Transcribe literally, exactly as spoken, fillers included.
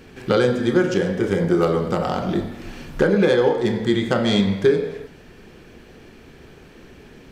La lente divergente tende ad allontanarli. Galileo empiricamente